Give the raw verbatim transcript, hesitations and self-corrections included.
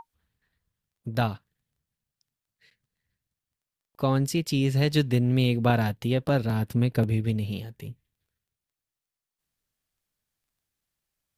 दा। कौन सी चीज़ है जो दिन में एक बार आती है पर रात में कभी भी नहीं आती?